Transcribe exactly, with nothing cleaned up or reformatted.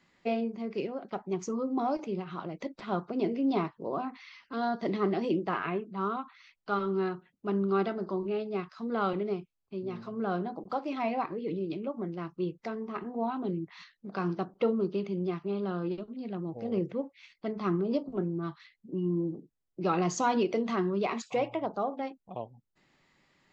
Trend theo kiểu cập nhật xu hướng mới thì là họ lại thích hợp với những cái nhạc của ờ, thịnh hành ở hiện tại đó. Còn à, mình ngoài ra mình còn nghe nhạc không lời nữa nè, thì nhạc không Ừ. lời nó cũng có cái hay đó bạn. Ví dụ như những lúc mình làm việc căng thẳng quá, mình cần tập trung này kia, thì nhạc nghe lời giống như là một cái liều Ồ. thuốc tinh thần, nó giúp mình mà ừm, gọi là xoa dịu tinh thần và giảm stress, rất là tốt đấy. Ồ.